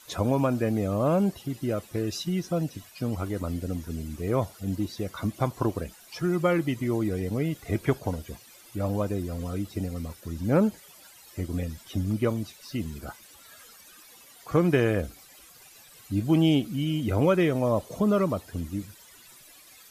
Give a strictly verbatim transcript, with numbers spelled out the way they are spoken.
정오만 되면 티비 앞에 시선 집중하게 만드는 분인데요. 엠비씨의 간판 프로그램 출발 비디오 여행의 대표 코너죠. 영화 대 영화의 진행을 맡고 있는 개그맨 김경식 씨입니다. 그런데 이분이 이 영화 대 영화 코너를 맡은 지